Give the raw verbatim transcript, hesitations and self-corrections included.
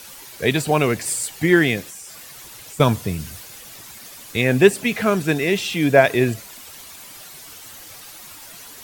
They just want to experience something. And this becomes an issue that is